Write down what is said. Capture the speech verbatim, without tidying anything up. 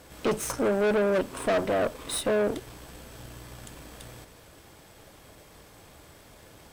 it's a little like fogged out, so